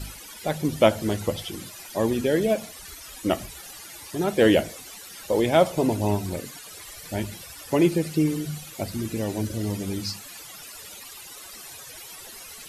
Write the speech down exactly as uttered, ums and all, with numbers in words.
That comes back to my question. Are we there yet? No, we're not there yet. But we have come a long way, right? twenty fifteen, that's when we get our one point oh release.